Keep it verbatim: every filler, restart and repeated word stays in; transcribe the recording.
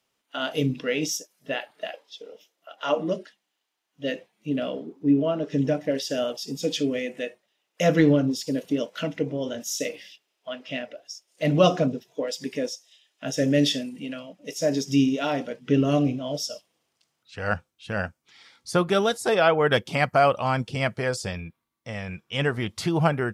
uh, embrace that that sort of outlook that, you know, we want to conduct ourselves in such a way that everyone is going to feel comfortable and safe on campus and welcomed, of course, because as I mentioned, you know, it's not just D E I, but belonging also. Sure, sure. So, Gil, let's say I were to camp out on campus and and interview two hundred